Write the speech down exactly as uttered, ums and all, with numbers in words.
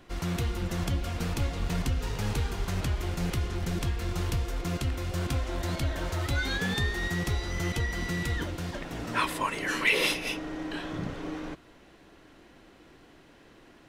How funny are we?